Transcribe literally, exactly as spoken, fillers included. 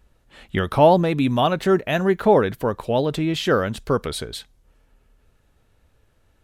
Your call may be monitored and recorded for quality assurance purposes.